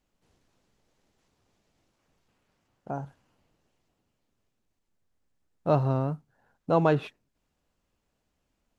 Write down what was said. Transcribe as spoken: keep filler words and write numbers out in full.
Cara. Aham. Não, mas